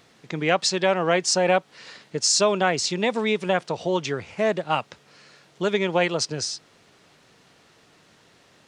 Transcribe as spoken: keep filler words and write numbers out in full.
It can be upside down or right side up. It's so nice. You never even have to hold your head up. Living in weightlessness.